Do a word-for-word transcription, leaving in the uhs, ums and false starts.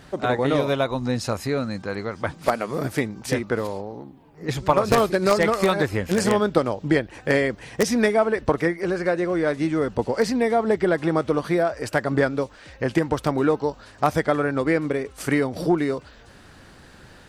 Pero aquello bueno, de la condensación y tal y cual. Bueno, bueno en fin, sí, pero... Eso es para no, la no, no, sección no, de ciencia. En ese bien. momento no. Bien, eh, es innegable, porque él es gallego y allí llueve poco, es innegable que la climatología está cambiando, el tiempo está muy loco, hace calor en noviembre, frío en julio,